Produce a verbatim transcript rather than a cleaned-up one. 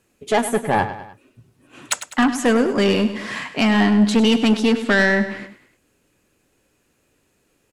Jessica. Absolutely. And Jeannie, thank you for